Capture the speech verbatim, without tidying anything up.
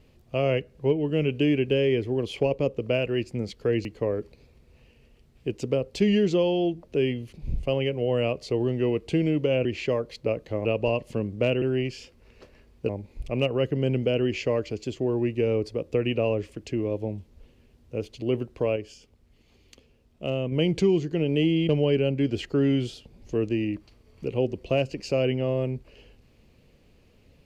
All right, what we're going to do today is we're going to swap out the batteries in this crazy cart. It's about two years old. They've finally gotten wore out, so we're going to go with two new battery sharks dot com I bought from Batteries. Um, I'm not recommending Battery Sharks. That's just where we go. It's about thirty dollars for two of them. That's delivered price. Uh, main tools you're going to need: some way to undo the screws for the that hold the plastic siding on.